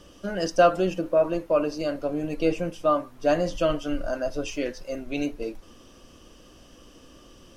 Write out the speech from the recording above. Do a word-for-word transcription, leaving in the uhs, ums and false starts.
Johnson established a public policy and communications firm, Jannis Johnson and Associates, in Winnipeg.